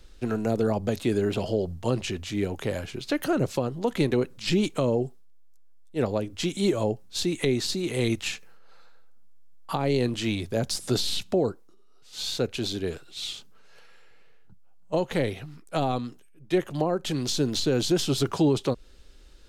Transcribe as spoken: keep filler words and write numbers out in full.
or another, I'll bet you there's a whole bunch of geocaches. They're kind of fun. Look into it. G O, you know, like G E O C A C H I N G. That's the sport, such as it is. Okay. Um, Dick Martinson says, this was the coolest on